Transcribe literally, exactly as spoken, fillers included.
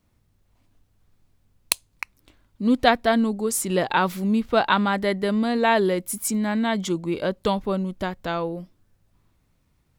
Nutata nogo si le avumi ƒe amadede me la le titina na dzogoe etɔ̃ ƒe nutatawo.